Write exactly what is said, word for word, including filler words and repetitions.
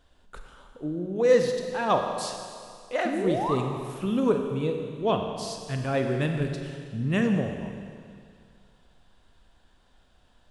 whizzed out. Everything flew at me at once, and I remembered no more.